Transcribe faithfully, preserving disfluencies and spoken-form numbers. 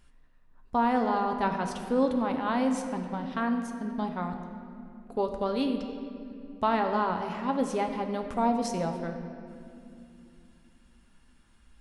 By Allah, thou hast filled my eyes and my hands and my heart. Quoth Walid, By Allah, I have as yet had no privacy of her.